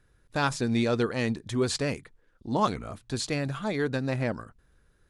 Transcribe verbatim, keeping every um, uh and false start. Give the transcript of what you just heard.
Fasten the other end to a stake, long enough to stand higher than the hammer.